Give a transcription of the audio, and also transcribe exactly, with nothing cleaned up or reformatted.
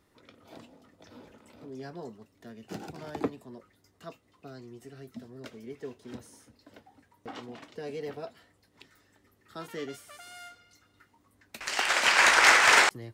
この山を持ってあげて、この間にこのタッパーに水が入ったものを入れておきます。持ってあげれば完成です。ね、